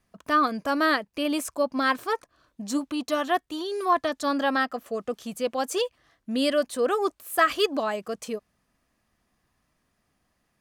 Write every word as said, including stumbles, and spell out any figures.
हप्ताहन्तमा टेलिस्कोपमार्फत Jupiter र तिनवटा चन्द्रमाको फोटो खिचेपछि मेरो छोरो उत्साहित भएको थियो।